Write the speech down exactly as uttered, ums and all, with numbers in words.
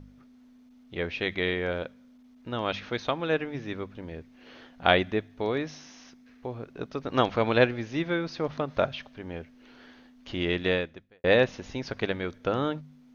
E eu cheguei a. Não, acho que foi só a Mulher Invisível primeiro. Aí depois. Porra, eu tô. Não, foi a Mulher Invisível e o Senhor Fantástico primeiro. Que ele é D P S, assim, só que ele é meio tanque.